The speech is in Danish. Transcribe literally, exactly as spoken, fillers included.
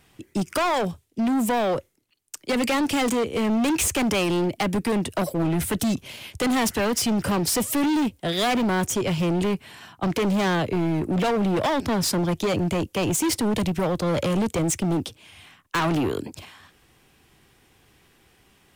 i går, nu hvor jeg vil gerne kalde det øh, minkskandalen er begyndt at rulle, fordi den her spørgetime kom selvfølgelig rigtig meget til at handle om den her øh, ulovlige ordre, som regeringen dag gav i sidste uge, da de beordrede alle danske mink aflivet.